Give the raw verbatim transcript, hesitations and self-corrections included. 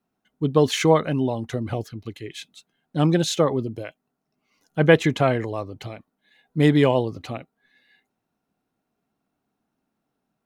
with both short and long-term health implications. Now, I'm going to start with a bet. I bet you're tired a lot of the time, maybe all of the time.